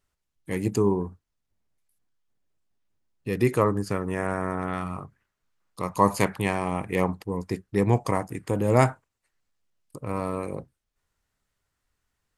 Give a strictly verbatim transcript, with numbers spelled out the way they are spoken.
Kayak gitu. Jadi kalau misalnya ke konsepnya yang politik demokrat itu adalah eh,